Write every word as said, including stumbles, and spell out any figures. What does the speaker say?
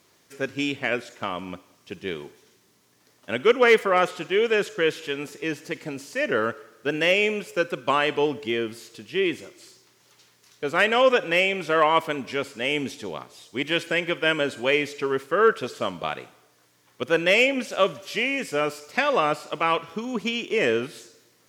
that he has come to do. And a good way for us to do this, Christians, is to consider the names that the Bible gives to Jesus. Because I know that names are often just names to us. We just think of them as ways to refer to somebody. But the names of Jesus tell us about who he is